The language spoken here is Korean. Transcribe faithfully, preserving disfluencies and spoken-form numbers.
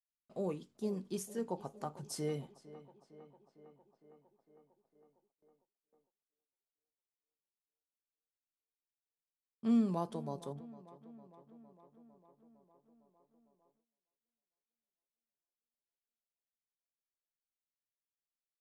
어, 있긴 있을 것 같다. 그치? 응, 맞아, 맞아.